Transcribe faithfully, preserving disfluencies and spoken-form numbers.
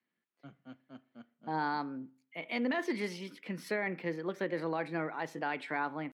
Um, a and the message is he's concerned 'cause it looks like there's a large number of Aes Sedai traveling